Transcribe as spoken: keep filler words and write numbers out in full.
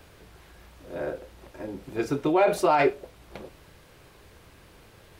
Uh, and visit the website.